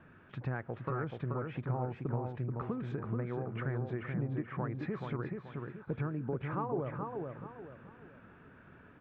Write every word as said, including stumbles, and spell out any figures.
To tackle first in what she calls the most inclusive mayoral transition in Detroit's history, Attorney Butch Hallowell